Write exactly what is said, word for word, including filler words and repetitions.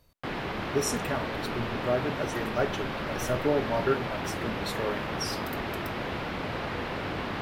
This account has been regarded as a legend by several modern Mexican historians.